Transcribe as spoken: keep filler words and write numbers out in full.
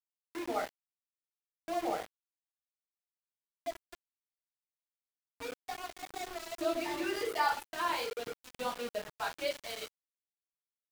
Three more. Four more. So if you do this outside, but you don't need the bucket, and it